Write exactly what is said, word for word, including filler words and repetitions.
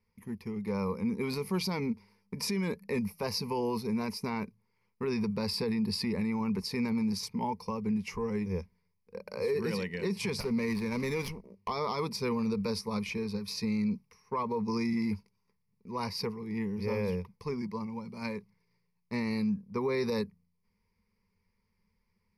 or two ago, and it was the first time we'd seen them in festivals, and that's not really the best setting to see anyone, but seeing them in this small club in Detroit, yeah, it's it, really it's, good. It's just amazing. I mean, it was I, I would say one of the best live shows I've seen probably last several years. Yeah. I was completely blown away by it, and the way that